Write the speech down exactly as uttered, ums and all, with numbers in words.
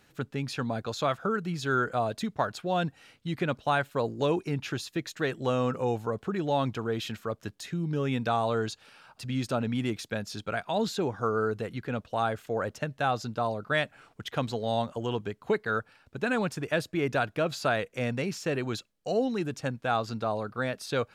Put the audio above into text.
For things here, Michael. So I've heard these are uh, two parts. One, you can apply for a low-interest fixed-rate loan over a pretty long duration for up to two million dollars to be used on immediate expenses. But I also heard that you can apply for a ten thousand dollars grant, which comes along a little bit quicker. But then I went to the S B A dot gov site, and they said it was only the ten thousand dollars grant. So